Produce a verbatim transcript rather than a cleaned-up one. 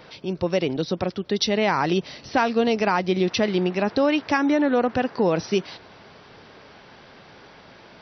Impoverendo soprattutto i cereali, salgono i gradi e gli uccelli migratori cambiano i loro percorsi.